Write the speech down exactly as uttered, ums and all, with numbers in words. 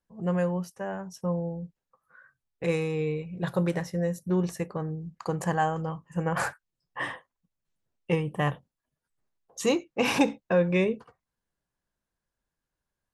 no me gusta, son eh, las combinaciones dulce con, con salado, no, eso no, evitar. ¿Sí? Ok.